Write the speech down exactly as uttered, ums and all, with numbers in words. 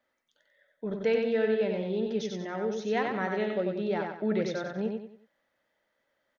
Urtegi horien eginkizun nagusia Madrilgo Hiria urez hornitzea zen.